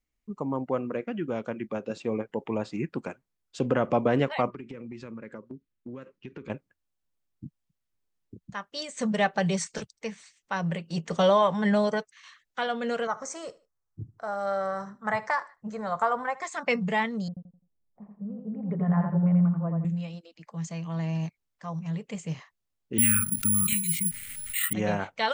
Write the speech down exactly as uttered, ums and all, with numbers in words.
kemampuan mereka juga akan dibatasi oleh populasi itu kan. Seberapa banyak pabrik yang bisa mereka bu- buat gitu kan. Tapi seberapa destruktif pabrik itu? Kalau menurut kalau menurut aku sih eh mereka gini loh, kalau mereka sampai berani ini, ini dengan argumen bahwa dunia ini dikuasai oleh kaum elitis ya. Iya, betul. Iya nggak sih? Oke, Iya. kalau